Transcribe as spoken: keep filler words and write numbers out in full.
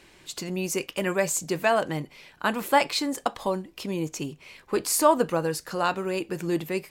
to the music in Arrested Development, and Reflections upon Community, which saw the brothers collaborate with Ludwig